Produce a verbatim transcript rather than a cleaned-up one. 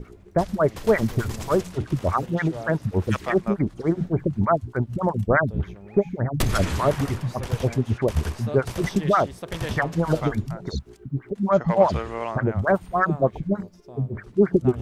That's why Quint has placed the super high-handed principles of fifty to eighty percent less than similar brands, simply helping them five years of special disruptors. Just sixty bucks, counting on the and the best part about Quint is exclusively